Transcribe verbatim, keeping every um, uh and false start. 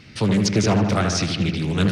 Von insgesamt dreißig Millionen